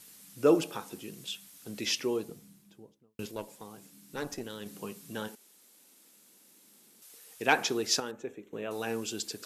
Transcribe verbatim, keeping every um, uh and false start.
those pathogens and destroy them to what's known as log five, ninety-nine point nine. It actually scientifically allows us to